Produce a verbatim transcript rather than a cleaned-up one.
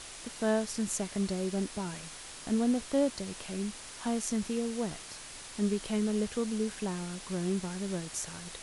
The first and second day went by, and when the third day came, Hyacinthia wept, and became a little blue flower growing by the roadside.